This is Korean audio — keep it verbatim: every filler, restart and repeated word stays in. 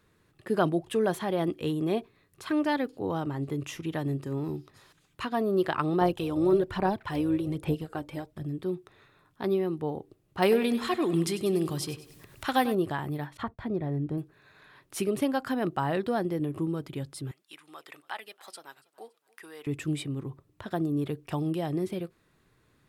그가 목 졸라 살해한 애인의 창자를 꼬아 만든 줄이라는 등 파가니니가 악마에게 영혼을 팔아 바이올린의 대가가 되었다는 등 아니면 뭐 바이올린 활을 움직이는 것이 파가니니가 아니라 사탄이라는 등 지금 생각하면 말도 안 되는 루머들이었지만 이 루머들은 빠르게 퍼져나갔고 교회를 중심으로 파가니니를 경계하는 세력